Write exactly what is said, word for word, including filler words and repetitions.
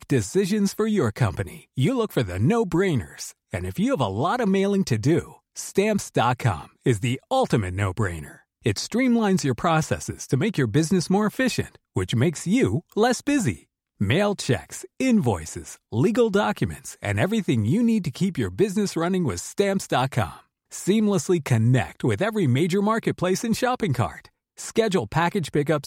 Decisions for your company. You look for the no-brainers. And if you have a lot of mailing to do, Stamps dot com is the ultimate no-brainer. It streamlines your processes to make your business more efficient, which makes you less busy. Mail checks, invoices, legal documents, and everything you need to keep your business running with Stamps dot com. Seamlessly connect with every major marketplace and shopping cart. Schedule package pickups